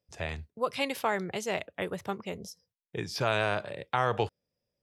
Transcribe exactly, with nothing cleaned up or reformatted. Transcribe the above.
ten. What kind of farm is it out with pumpkins? It's uh, arable.